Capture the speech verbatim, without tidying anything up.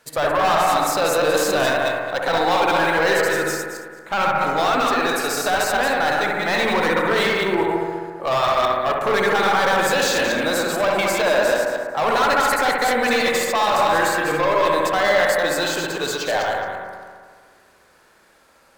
It's by Ross. It says this, and I, I kind of love it in many ways because it's kind of blunt in its assessment, and I think many would agree who uh, are put in kind of my position. And this is what he says. I would not expect too many expositors to devote an entire exposition to this chapter.